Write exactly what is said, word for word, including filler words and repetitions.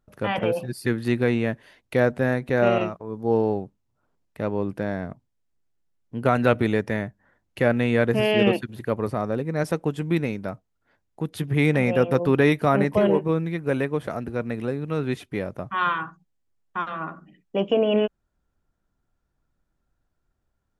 करता है, अरे। सिर्फ शिव जी का ही है। कहते हैं क्या, हम्म। वो क्या बोलते हैं, गांजा पी लेते हैं क्या, नहीं यार ऐसे ये तो हम्म। शिव जी का प्रसाद है, लेकिन ऐसा कुछ भी नहीं था। कुछ भी नहीं था, अरे वो धतूरे की कहानी थी, उनको। वो भी उनके गले को शांत करने के लिए उन्होंने विष पिया था। हाँ। हाँ। लेकिन इन